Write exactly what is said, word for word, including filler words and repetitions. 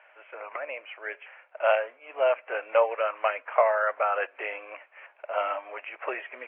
So my name's Rich. Uh, you left a note on my car about a ding. Um, would you please give me